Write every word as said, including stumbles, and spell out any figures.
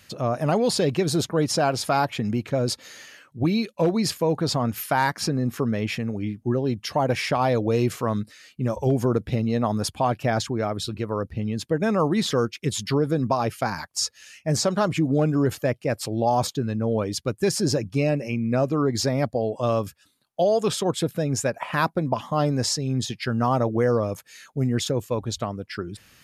Uh, and I will say it gives us great satisfaction because we always focus on facts and information. We really try to shy away from, you know, overt opinion. On this podcast, we obviously give our opinions, but in our research, it's driven by facts. And sometimes you wonder if that gets lost in the noise. But this is, again, another example of all the sorts of things that happen behind the scenes that you're not aware of when you're so focused on the truth.